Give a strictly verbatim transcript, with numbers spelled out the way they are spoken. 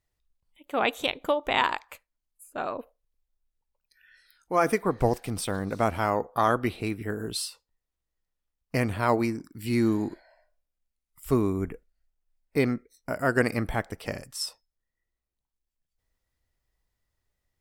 I go, I can't go back. So. Well, I think we're both concerned about how our behaviors and how we view food in, are going to impact the kids.